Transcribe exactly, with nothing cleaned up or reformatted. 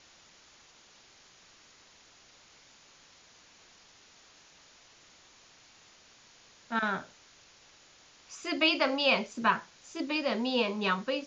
嗯，四杯的面是吧？四杯的面，两杯